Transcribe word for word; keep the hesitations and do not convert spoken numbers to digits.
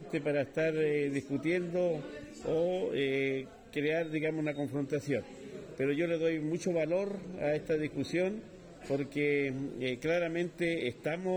Para estar eh, discutiendo o eh, crear, digamos, una confrontación. Pero yo le doy mucho valor a esta discusión porque eh, claramente estamos